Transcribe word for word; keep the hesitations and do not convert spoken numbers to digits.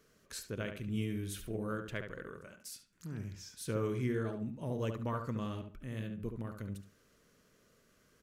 that I can use for typewriter events. Nice. So here I'll, I'll like mark them up and bookmark them